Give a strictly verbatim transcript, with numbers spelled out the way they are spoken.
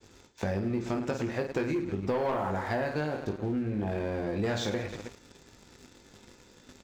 فاهمني؟ فانت في الحتة دي بتدور على حاجة تكون آه، ليها شريحة